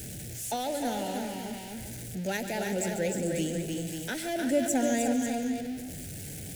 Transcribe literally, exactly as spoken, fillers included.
All in all, Black Adam was a great movie. I had a good time.